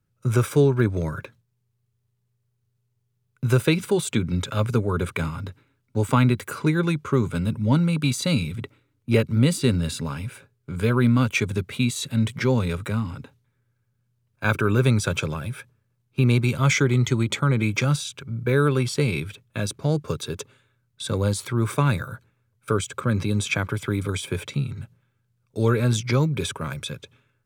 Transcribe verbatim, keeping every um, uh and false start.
The full reward. The faithful student of the Word of God will find it clearly proven that one may be saved, yet miss in this life very much of the peace and joy of God. After living such a life, he may be ushered into eternity just barely saved, as Paul puts it, so as through fire, First Corinthians chapter three, verse fifteen, or as Job describes it,